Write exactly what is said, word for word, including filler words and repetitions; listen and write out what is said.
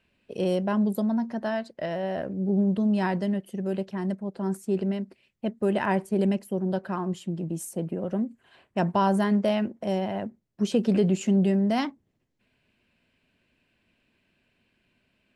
E, ben bu zamana kadar e, bulunduğum yerden ötürü böyle kendi potansiyelimi hep böyle ertelemek zorunda kalmışım gibi hissediyorum. Ya bazen de e, bu şekilde düşündüğümde